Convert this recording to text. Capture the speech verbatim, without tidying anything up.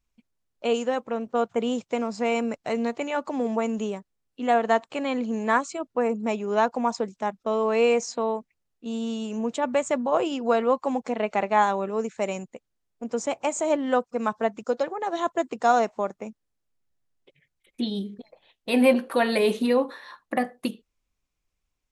he ido de pronto triste, no sé, me- eh, no he tenido como un buen día. Y la verdad que en el gimnasio pues me ayuda como a soltar todo eso y muchas veces voy y vuelvo como que recargada, vuelvo diferente. Entonces ese es lo que más practico. ¿Tú alguna vez has practicado deporte? Sí, en el colegio practicaba